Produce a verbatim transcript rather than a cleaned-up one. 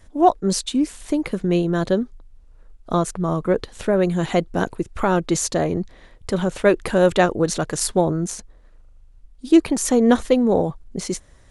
"What must you think of me, madam?" asked Margaret, throwing her head back with proud disdain, till her throat curved outwards like a swan's. "You can say nothing more, Missus